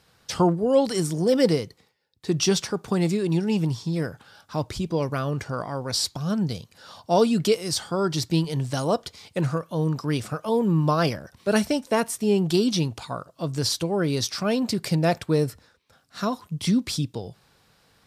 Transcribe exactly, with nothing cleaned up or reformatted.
Her world is limited to just her point of view, and you don't even hear how people around her are responding. All you get is her just being enveloped in her own grief, her own mire. But I think that's the engaging part of the story, is trying to connect with, how do people